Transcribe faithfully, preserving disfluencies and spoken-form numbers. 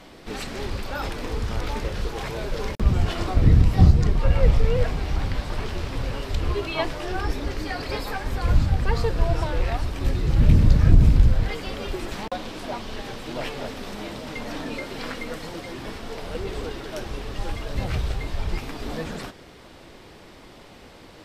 Привет. Саша дома.